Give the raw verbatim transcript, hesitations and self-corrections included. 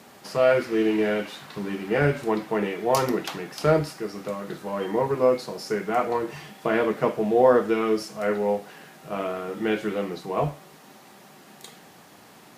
size, leading edge to leading edge, one point eight one, which makes sense because the dog is volume overload, so I'll save that one. If I have a couple more of those, I will uh, measure them as well.